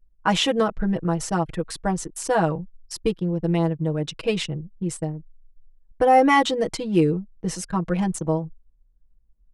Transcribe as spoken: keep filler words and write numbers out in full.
"I should not permit myself to express it so, speaking with a man of no education," he said. "But I imagine that to you this is comprehensible."